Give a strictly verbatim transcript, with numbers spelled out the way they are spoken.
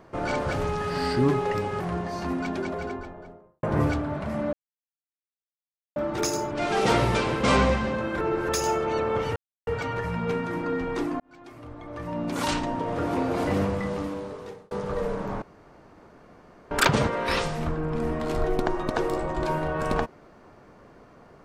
Shootings.